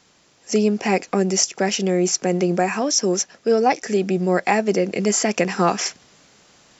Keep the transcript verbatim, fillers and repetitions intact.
the impact on discretionary spending by households will likely be more evident in the second half